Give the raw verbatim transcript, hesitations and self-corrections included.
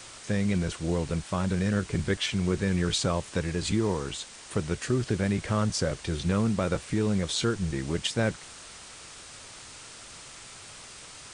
thing in this world and find an inner conviction within yourself that it is yours, for the truth of any concept is known by the feeling of certainty which that